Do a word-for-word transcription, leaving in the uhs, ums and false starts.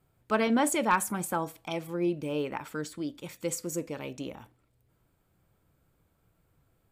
But I must have asked myself every day that first week if this was a good idea.